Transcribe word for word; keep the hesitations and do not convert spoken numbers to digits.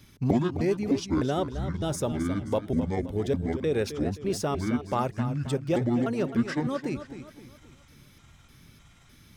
બે દિવસ પહેલા સમય બપોરનું ભોજન માટે રેસ્ટોરન્ટની સામે પાર્કિંગ જગ્યા મળવાની અપેક્ષા નહોતી.